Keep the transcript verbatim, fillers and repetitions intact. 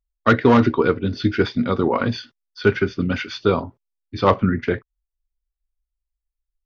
Archaeological evidence suggesting otherwise, such as the Mesha stele, is often rejected.